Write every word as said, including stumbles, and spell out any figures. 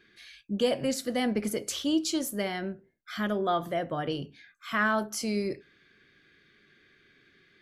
Get this for them because it teaches them how to love their body, how to